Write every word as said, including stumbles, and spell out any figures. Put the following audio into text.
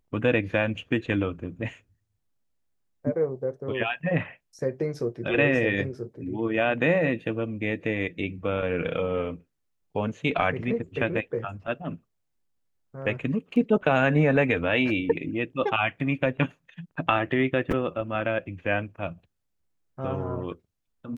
उधर एग्जाम्स पे चिल होते थे। अरे उधर तो वो याद है? सेटिंग्स होती थी अरे भाई, सेटिंग्स होती थी। वो याद है जब हम गए थे एक बार, अ, कौन सी आठवीं पिकनिक कक्षा का पिकनिक पे। एग्जाम था ना। हाँ। पिकनिक की तो कहानी अलग है भाई। ये तो आठवीं का जो आठवीं का जो हमारा एग्जाम था। हाँ हाँ। तो